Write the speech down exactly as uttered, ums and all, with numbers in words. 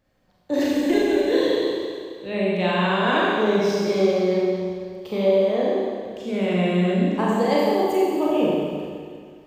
רגע. יש, כן. כן. אז איפה רוצים דברים?